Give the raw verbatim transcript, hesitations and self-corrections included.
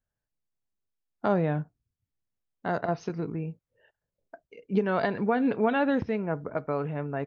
Oh yeah, a- absolutely. You know, and one one other thing ab about him, like